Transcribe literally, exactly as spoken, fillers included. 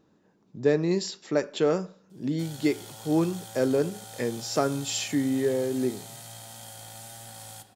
Denise Fletcher, Lee Geck Hoon Ellen and Sun Xueling